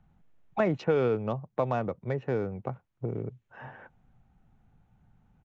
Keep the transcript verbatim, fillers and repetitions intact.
ไม่เชิงเนาะประมาณแบบไม่เชิงปะเออ